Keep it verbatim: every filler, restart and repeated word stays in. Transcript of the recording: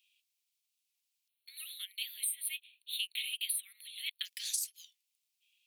মোৰ সন্দেহ হৈছে যে শীঘ্ৰেই গেছৰ মূল্যই আকাশ চুব।